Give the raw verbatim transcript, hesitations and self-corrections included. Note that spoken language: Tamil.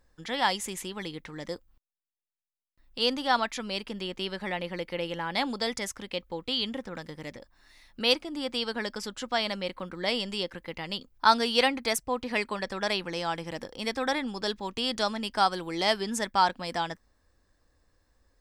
ஒன்றை ஐசிசி வெளியிட்டுள்ளது. இந்தியா மற்றும் மேற்கிந்திய தீவுகள் அணிகளுக்கு இடையிலான முதல் டெஸ்ட் கிரிக்கெட் போட்டி இன்று தொடங்குகிறது. மேற்கிந்திய தீவுகளுக்கு சுற்றுப்பயணம் மேற்கொண்டுள்ள இந்திய கிரிக்கெட் அணி அங்கு இரண்டு டெஸ்ட் போட்டிகள் கொண்ட தொடரை விளையாடுகிறது. இந்த தொடரின் முதல் போட்டி டொமினிகாவில் உள்ள வின்சர் பார்க் மைதானத்தில்